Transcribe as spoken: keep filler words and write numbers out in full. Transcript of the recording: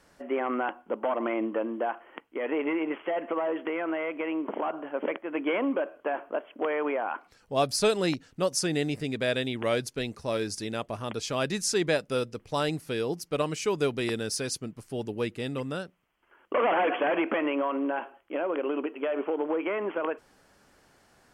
down the, the bottom end, and uh, yeah, it, it is sad for those down there getting flood affected again, but uh, that's where we are. Well, I've certainly not seen anything about any roads being closed in Upper Hunter Shire. I did see about the, the playing fields, but I'm sure there'll be an assessment before the weekend on that. Look, I hope so, depending on, uh, you know, we've got a little bit to go before the weekend, so let's